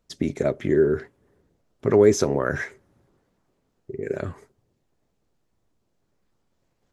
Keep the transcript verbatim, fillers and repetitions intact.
speak up, you're put away somewhere, you know.